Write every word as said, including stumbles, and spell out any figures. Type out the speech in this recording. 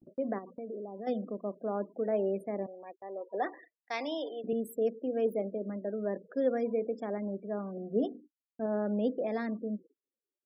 Back side ఇలాగా ఇంకొక cloth కూడా వేసారనమాట లోపల. కానీ ఇది సేఫ్టీ వైజ్ అంటే ఏమంటారు వర్క్ వైజ్ అయితే చాలా నీట్గా ఉంది. మీకు ఎలా అనిపించింది?